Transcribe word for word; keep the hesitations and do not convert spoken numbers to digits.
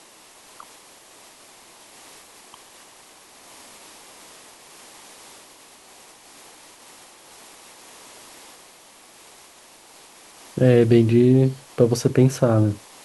É bem de para você pensar, né?